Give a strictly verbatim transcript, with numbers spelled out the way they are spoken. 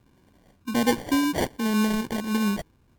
but it seemed that for a minute at least